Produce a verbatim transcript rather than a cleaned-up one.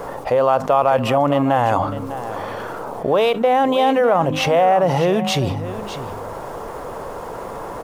Hell, I thought I'd join in now. Way down yonder on a Chattahoochee.